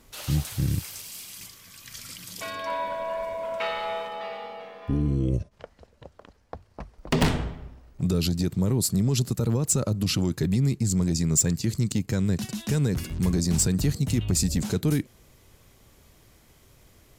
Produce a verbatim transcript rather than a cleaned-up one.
Mhm. О. Даже Дед Мороз не может оторваться от душевой кабины из магазина сантехники Connect. Connect – магазин сантехники, посетив который